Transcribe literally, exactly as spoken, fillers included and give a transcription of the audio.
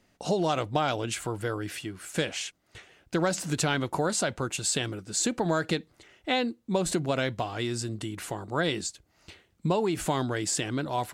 a whole lot of mileage for very few fish. The rest of the time, of course, I purchase salmon at the supermarket, and most of what I buy is indeed farm-raised. Mowi farm-raised salmon offer